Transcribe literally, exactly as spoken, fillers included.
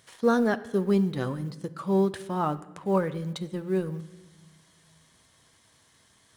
flung up the window, and the cold fog poured into the room.